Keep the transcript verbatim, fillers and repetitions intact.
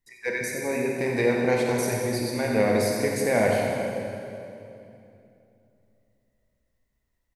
interesse, ela ia tender a prestar serviços melhores. O que que você acha?